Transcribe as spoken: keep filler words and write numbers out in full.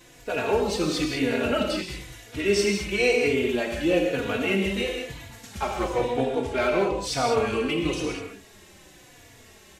hasta las once, once y media de la noche. Quiere decir que eh, la actividad permanente afloja un poco, claro, sábado y domingo sobre